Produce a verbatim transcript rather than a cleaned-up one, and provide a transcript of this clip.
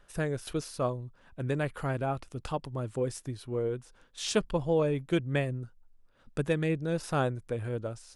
sang a Swiss song, and then I cried out at the top of my voice these words, "Ship ahoy, good men!" But they made no sign that they heard us.